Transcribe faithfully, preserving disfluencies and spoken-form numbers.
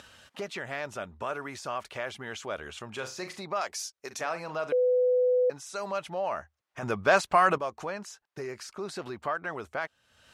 Get your hands on buttery soft cashmere sweaters from just sixty bucks, Italian leather, and so much more. And the best part about Quince, they exclusively partner with Fact